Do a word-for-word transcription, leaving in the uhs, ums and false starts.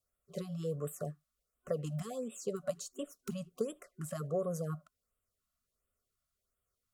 троллейбуса, пробегающего почти впритык к забору зоопарка.